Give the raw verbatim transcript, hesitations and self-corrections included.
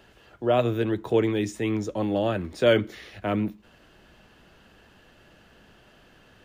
rather than recording these things online. So um,